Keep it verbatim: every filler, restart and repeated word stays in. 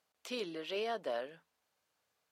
tillreder